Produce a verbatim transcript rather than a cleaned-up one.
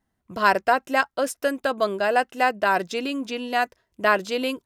भारतांतल्या अस्तंत बंगालांतल्या दार्जिलिंग जिल्ह्यांत दार्जिलिंग